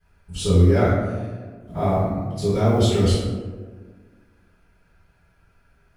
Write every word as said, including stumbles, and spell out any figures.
So yeah, um, so that was stressful.